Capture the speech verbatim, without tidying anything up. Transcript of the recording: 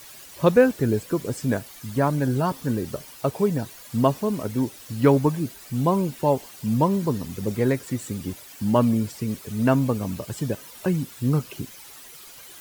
Hubble telescope ꯑꯁꯤꯅ ꯌꯥꯝꯅ ꯂꯥꯞꯅ ꯂꯩꯕ ꯑꯩꯈꯣꯏꯅ ꯃꯐꯝ ꯑꯗꯨ ꯌꯧꯕꯒꯤ ꯃꯪꯐꯥꯎ ꯃꯪꯕ ꯉꯝꯗꯕ ꯒꯦꯂꯦꯛꯁꯤꯁꯤꯡꯒꯤ ꯃꯃꯤꯁꯤꯡ ꯅꯝꯕ ꯉꯝꯕ ꯑꯁꯤꯗ ꯑꯩ ꯉꯛꯈꯤ꯫